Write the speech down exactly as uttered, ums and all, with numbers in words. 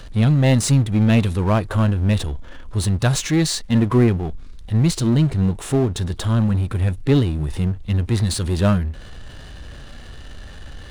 The young man seemed to be made of the right kind of metal, was industrious and agreeable, and Mister Lincoln looked forward to the time when he could have Billy with him in a business of his own.